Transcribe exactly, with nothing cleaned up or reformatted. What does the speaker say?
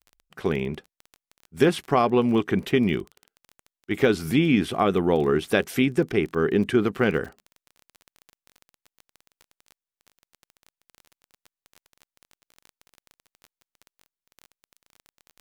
cleaned, this problem will continue because these are the rollers that feed the paper into the printer.